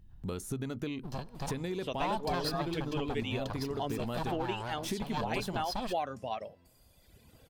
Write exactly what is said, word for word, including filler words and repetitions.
Bus ദിനത്തിൽ ചെന്നൈയിലെ പല കോളേജുകളിൽ നിന്നുള്ള വിദ്യാർത്ഥികളുടെ പെരുമാറ്റം ശരിക്കും മോശമാണ്.